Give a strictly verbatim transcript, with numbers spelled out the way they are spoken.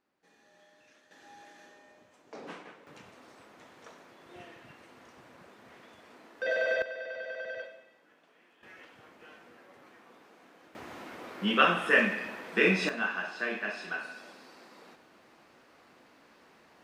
にばん線電車が発車いたします。